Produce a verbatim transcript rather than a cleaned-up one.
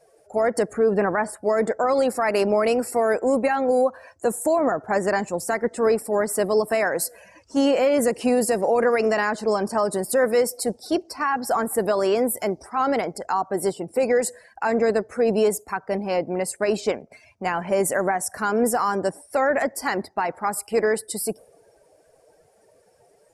Court approved an arrest warrant early Friday morning for Woo Byung-woo, the former presidential secretary for civil affairs. He is accused of ordering the National Intelligence Service to keep tabs on civilians and prominent opposition figures under the previous Park Geun-hye administration. Now his arrest comes on the third attempt by prosecutors to secure